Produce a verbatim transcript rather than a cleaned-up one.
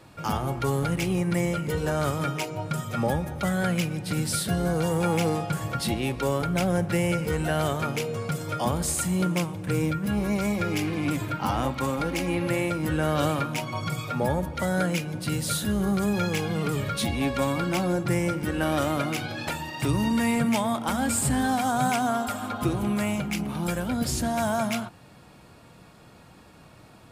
आबरी nail मो पाई जिसु जीवन देल असीम प्रेमे आबरी नेल मो पाई जिसु जीवन देल तुमे मो आशा तुमे भरोसा।